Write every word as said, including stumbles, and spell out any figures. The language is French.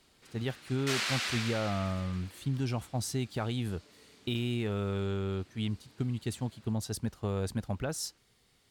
C'est-à-dire que quand il y a un film de genre français qui arrive et euh, qu'il y a une petite communication qui commence à se mettre, à se mettre en place,